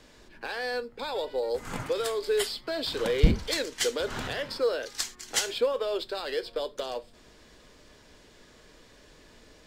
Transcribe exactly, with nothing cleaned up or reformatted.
And powerful for those especially intimate. Excellent. I'm sure those targets felt the